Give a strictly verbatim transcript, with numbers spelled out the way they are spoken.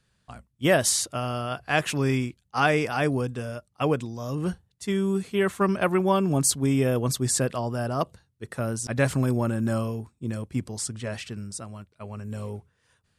Yes, uh, actually, I I would uh, I would love to hear from everyone once we uh, once we set all that up, because I definitely want to know, you know, people's suggestions. I want I want to know